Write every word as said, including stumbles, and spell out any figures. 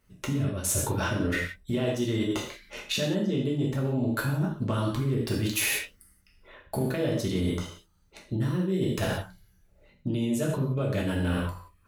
tiyabaasa kubihanura yagira eti shana ngende nyetaba omuka bampwire tubicwe konka yagira eti nabeeta ninza kubibagana nabo